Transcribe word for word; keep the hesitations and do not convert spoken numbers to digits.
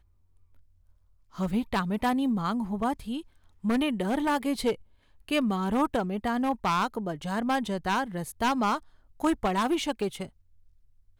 હવે ટામેટાંની માંગ હોવાથી, મને ડર લાગે છે કે મારો ટમેટાંનો પાક બજારમાં જતા રસ્તામાં કોઈ પડાવી શકે છે.